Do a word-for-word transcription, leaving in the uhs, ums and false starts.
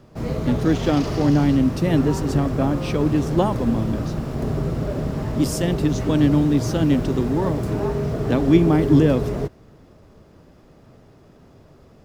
In First John four, nine, and ten, this is how God showed his love among us. He sent his one and only Son into the world that we might live